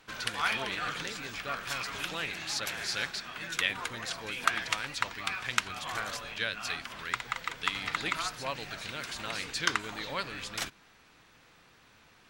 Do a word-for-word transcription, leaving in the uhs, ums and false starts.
ten three. The Canadians got past the Flames, seven six. Dan Quinn scored three times, helping the Penguins pass the Jets, eight three. The Leafs throttled the Canucks, nine two, and the Oilers needed